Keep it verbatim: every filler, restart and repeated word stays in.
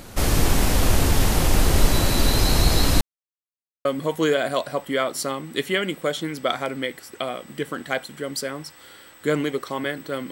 Um, hopefully that hel helped you out some. If you have any questions about how to make uh, different types of drum sounds, go ahead and leave a comment. Um,